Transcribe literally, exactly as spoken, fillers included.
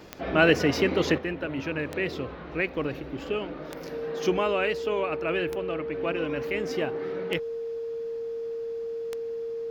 Más de seiscientos setenta millones de pesos, récord de ejecución. Sumado a eso, a través del Fondo Agropecuario de Emergencia,